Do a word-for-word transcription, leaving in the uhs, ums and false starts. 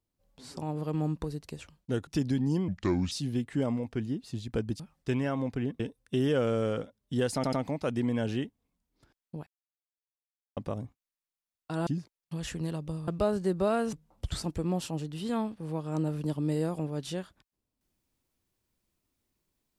sans vraiment me poser de questions. D'accord. T'es de Nîmes, t'as aussi vécu à Montpellier, si je dis pas de bêtises. T'es né à Montpellier et, et euh, il y a cinq ans, t'as déménagé. Ouais. À Paris. À la... ouais, je suis né là-bas. La base des bases, tout simplement changer de vie, hein, voir un avenir meilleur, on va dire.